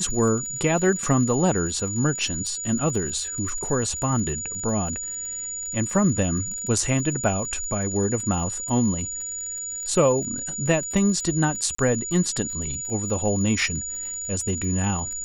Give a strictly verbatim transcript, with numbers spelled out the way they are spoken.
were gathered from the letters of merchants and others who corresponded abroad, and from them was handed about by word of mouth only, so that things did not spread instantly over the whole nation, as they do now,